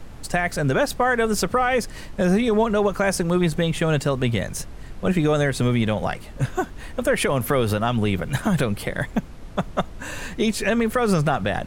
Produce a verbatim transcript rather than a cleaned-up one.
tax, and the best part of the surprise is that you won't know what classic movie is being shown until it begins. What if you go in there, it's a movie you don't like? If they're showing Frozen, I'm leaving. I don't care. Each, I mean, Frozen's not bad.